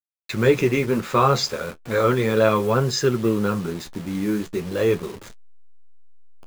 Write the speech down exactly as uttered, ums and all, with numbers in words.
To make it even faster, I only allow one-syllable numbers to be used in labels.